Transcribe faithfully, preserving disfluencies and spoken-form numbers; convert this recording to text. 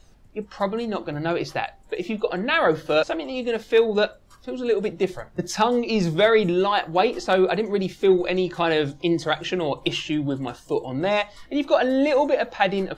you're probably not going to notice that. But if you've got a narrow foot, something that you're going to feel that feels a little bit different. The tongue is very lightweight, so I didn't really feel any kind of interaction or issue with my foot on there. And you've got a little bit of padding